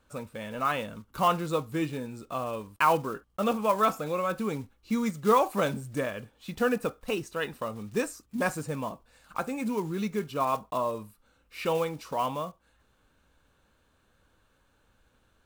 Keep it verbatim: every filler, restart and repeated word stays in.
wrestling fan, and I am, conjures up visions of Albert. Enough about wrestling, what am I doing? Huey's girlfriend's dead. She turned into paste right in front of him. This messes him up. I think they do a really good job of showing trauma